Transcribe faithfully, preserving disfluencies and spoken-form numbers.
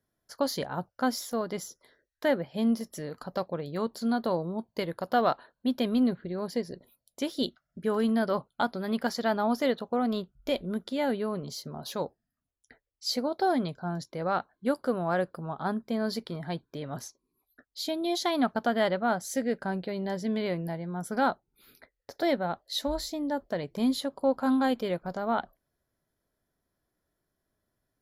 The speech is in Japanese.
少し悪化しそうです。例えば片頭痛、肩こり、腰痛などを持っている方は見て見ぬふりをせず、ぜひ病院など、あと何かしら治せるところに行って向き合うようにしましょう。仕事運に関しては、良くも悪くも安定の時期に入っています。新入社員の方であれば、すぐ環境に馴染めるようになりますが、例えば昇進だったり転職を考えている方は、